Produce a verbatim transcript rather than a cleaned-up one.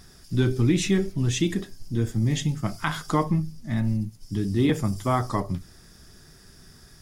De polysje ûndersiket de fermissing fan acht katten en de dea fan twa katten.